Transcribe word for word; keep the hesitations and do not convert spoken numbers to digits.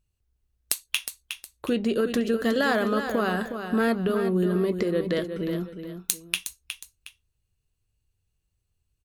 Kwidi otuco kalara makwar mar dong owelo me tedo dek ringo.